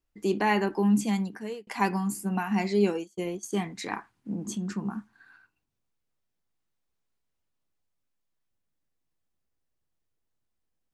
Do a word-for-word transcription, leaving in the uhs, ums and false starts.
迪拜的工签，你可以开公司吗？还是有一些限制啊？你清楚吗？